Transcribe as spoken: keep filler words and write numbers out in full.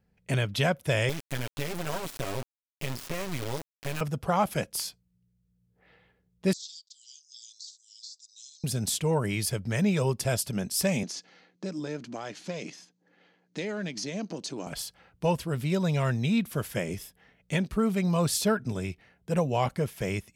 and of Jephthah, and of David also, and Samuel, and of the prophets. This names and stories of many Old Testament saints that lived by faith. They are an example to us, both revealing our need for faith and proving most certainly that a walk of faith